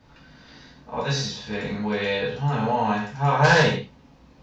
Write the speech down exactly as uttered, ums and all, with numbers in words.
Oh, this is feeling weird. I don't know why. Oh, hey!